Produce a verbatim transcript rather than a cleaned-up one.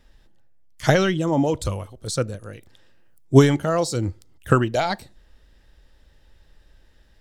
Kyler Yamamoto, I hope I said that right. William Karlsson, Kirby Dach,